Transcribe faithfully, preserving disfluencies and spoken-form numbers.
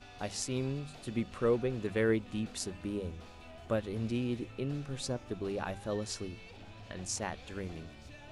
I seemed to be probing the very deeps of being, but indeed imperceptibly I fell asleep and sat dreaming.